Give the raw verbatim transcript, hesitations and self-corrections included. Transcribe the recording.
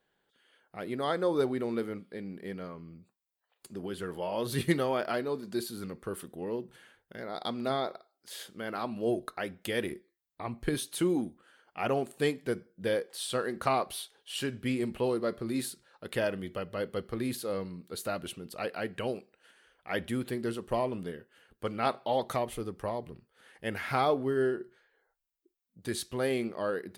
Uh, you know, I know that we don't live in in, in um the Wizard of Oz. You know, I, I know that this isn't a perfect world, and I, I'm not. Man, I'm woke. I get it. I'm pissed too. I don't think that that certain cops should be employed by police academies, by by, by police um establishments. I, I don't. I do think there's a problem there, but not all cops are the problem. And how we're displaying our